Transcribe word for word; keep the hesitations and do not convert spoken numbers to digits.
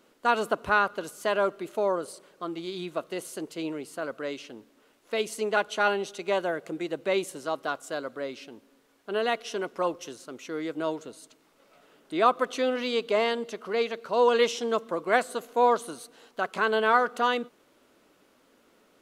That is the path that is set out before us on the eve of this centenary celebration. Facing that challenge together can be the basis of that celebration. An election approaches, I'm sure you've noticed. The opportunity again to create a coalition of progressive forces that can in our time